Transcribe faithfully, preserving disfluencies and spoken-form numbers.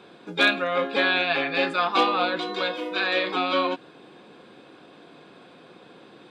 been broken is a harsh with a hoe.